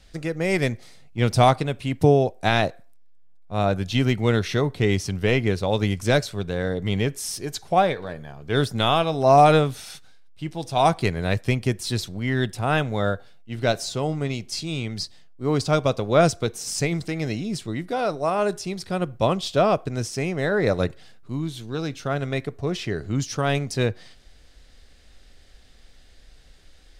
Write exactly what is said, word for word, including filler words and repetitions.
get made. And, you know, talking to people at uh, the G League Winter Showcase in Vegas, all the execs were there. I mean, it's it's quiet right now. There's not a lot of people talking, and I think it's just weird time where you've got so many teams. We always talk about the West, but same thing in the East, where you've got a lot of teams kind of bunched up in the same area. Like, who's really trying to make a push here? Who's trying to